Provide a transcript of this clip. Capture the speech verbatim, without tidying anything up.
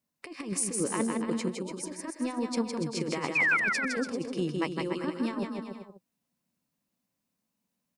Cách hành xử ăn ăn của chúng chúng rất khác nhau trong từng triều đại và trong những thời kỳ mạnh yếu khác nhau.